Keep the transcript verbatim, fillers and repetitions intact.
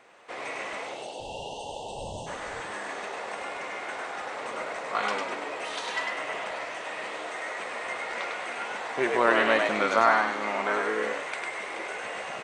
People already making designs and whatever.